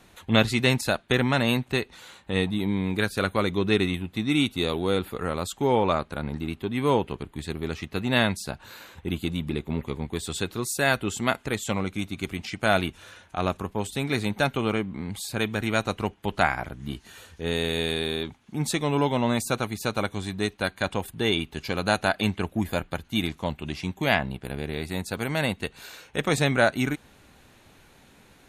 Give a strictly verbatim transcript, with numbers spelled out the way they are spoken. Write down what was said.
Una residenza permanente eh, di, mh, grazie alla quale godere di tutti i diritti, dal welfare alla scuola, tranne il diritto di voto, per cui serve la cittadinanza, è richiedibile comunque con questo settled status, ma tre sono le critiche principali alla proposta inglese. Intanto dovrebbe, sarebbe arrivata troppo tardi. Eh, in secondo luogo non è stata fissata la cosiddetta cut-off date, cioè la data entro cui far partire il conto dei cinque anni per avere residenza permanente, e poi sembra irri-